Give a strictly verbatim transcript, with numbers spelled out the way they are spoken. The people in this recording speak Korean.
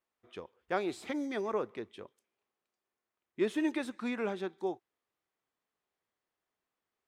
양이 생명을 얻겠죠. 예수님께서 그 일을 하셨고